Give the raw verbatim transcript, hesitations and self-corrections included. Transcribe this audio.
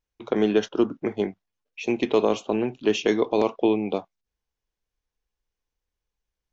камилләштерү бик мөһим, чөнки Татарстанның киләчәге алар кулында.